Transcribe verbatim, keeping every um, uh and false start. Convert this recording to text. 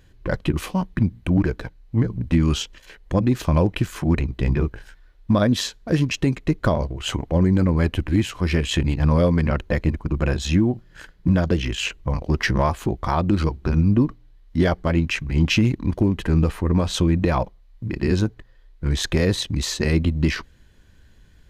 Aquilo foi uma pintura, cara. Meu Deus, podem falar o que for, entendeu? Mas a gente tem que ter calma. O São Paulo ainda não é tudo isso. O Rogério Ceni não é o melhor técnico do Brasil. Nada disso. Vamos continuar focado, jogando e aparentemente encontrando a formação ideal. Beleza? Não esquece, me segue, deixa